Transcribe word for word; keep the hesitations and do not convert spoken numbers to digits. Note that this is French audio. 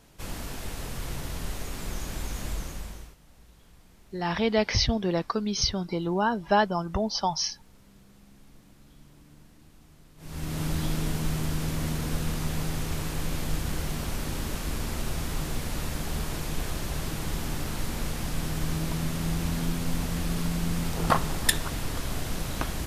La rédaction de la commission des lois va dans le bon sens.